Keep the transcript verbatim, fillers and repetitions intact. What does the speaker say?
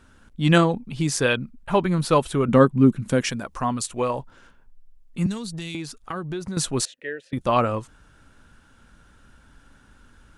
"You know," he said, helping himself to a dark blue confection that promised well, "in those days, our business was scarcely thought of.